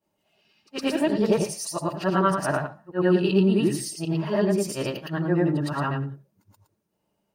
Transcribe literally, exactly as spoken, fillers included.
Different lists of schemata will be in use in Hellenistic and Roman time.